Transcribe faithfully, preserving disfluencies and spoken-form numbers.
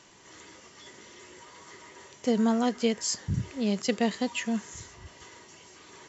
ты молодец я тебя хочу